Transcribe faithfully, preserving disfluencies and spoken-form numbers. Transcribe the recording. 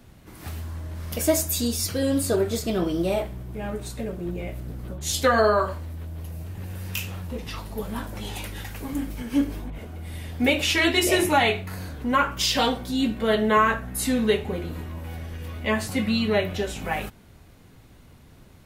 It says teaspoon, so we're just gonna wing it. Yeah, we're just gonna wing it. Stir the chocolate. Make sure this is like not chunky, but not too liquidy. It has to be like just right.